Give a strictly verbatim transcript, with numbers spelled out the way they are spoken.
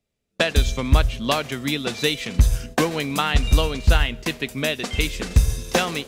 Betters for much larger realizations, growing mind-blowing scientific meditations. Tell me